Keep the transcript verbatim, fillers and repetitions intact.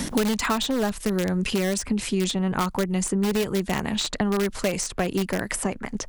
When Natasha left the room, Pierre's confusion and awkwardness immediately vanished and were replaced by eager excitement.